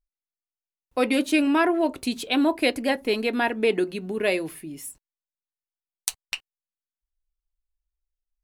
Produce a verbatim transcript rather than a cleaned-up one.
Odiochieng' mar wuok tich emoket ga thenge mar bedo gi bura e ofis.